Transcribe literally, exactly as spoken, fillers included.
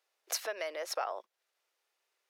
for men as well.